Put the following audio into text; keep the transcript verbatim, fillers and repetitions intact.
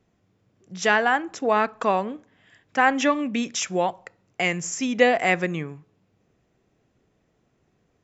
Jalan Tua Kong Tanjong Beach Walk and Cedar Avenue